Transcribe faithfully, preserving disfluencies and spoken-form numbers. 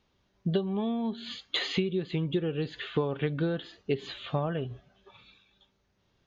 The most serious injury risk for riggers is falling.